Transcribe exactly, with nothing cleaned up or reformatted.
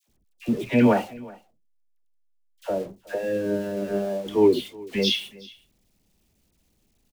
اتنين واحد. طيب آه دوري ماشي.